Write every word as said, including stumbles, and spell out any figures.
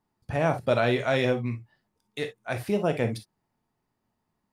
path, but I I am it I feel like I'm